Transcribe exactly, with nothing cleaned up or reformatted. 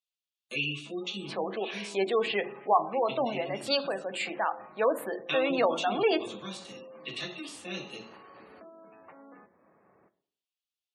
求助，也就是网络动员的机会和渠道。由此，对于有能力。